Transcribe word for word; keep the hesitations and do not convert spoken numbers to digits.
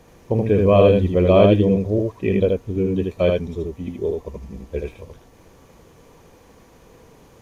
Punkte waren die Beleidigung hochstehender Persönlichkeiten sowie Urkundenfälschung.